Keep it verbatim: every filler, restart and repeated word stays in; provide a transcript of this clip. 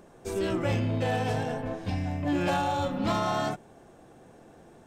Surrender, love must